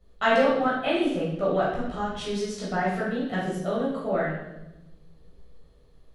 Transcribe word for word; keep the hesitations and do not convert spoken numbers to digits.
I don't want anything but what Papa chooses to buy for me of his own accord.